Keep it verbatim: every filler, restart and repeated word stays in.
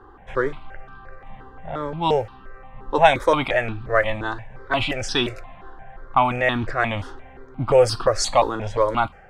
Three. Uh, well, well, hang on, before we get in right in there, as you can see, our name kind of goes across Scotland as well. And that,